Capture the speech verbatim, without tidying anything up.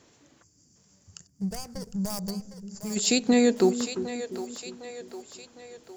включить на ютуб